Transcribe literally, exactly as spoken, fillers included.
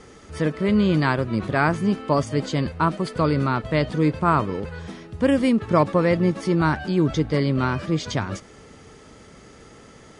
Crkveni i narodni praznik posvećen apostolima Petru i Pavlu, prvim propovednicima i učiteljima hrišćanstva.